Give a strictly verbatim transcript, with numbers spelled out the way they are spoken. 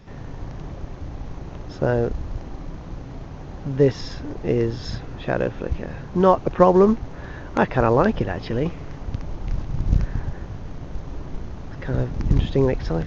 So this is shadow flicker. Not a problem. I kind of like it actually. It's kind of interesting and exciting.